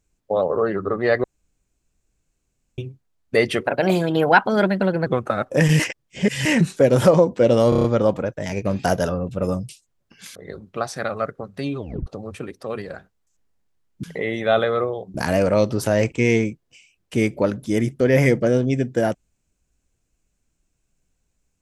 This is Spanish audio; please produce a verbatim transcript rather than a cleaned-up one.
Bueno, bro, yo creo que ya. De hecho, creo que ni, ni guapo dormir con lo que me contaba. Perdón, perdón, perdón, pero tenía que contártelo, bro, perdón. Eh, Un placer hablar contigo. Me gustó mucho la historia. Ey, dale, bro. Dale, bro, tú sabes que, que cualquier historia que pase de mí te, te da